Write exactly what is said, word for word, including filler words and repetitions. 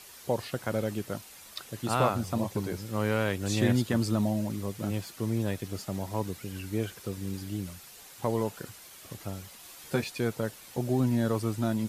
Porsche Carrera G T. Taki A, sławny samochód jest. Ojej, no z nie silnikiem z Le Mans i w ogóle. Nie wspominaj tego samochodu, przecież wiesz, kto w nim zginął. Paul Walker. To tak. Jesteście tak ogólnie rozeznani